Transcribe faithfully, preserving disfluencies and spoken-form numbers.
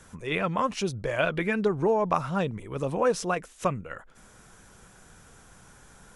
The monstrous bear began to roar behind me with a voice like thunder.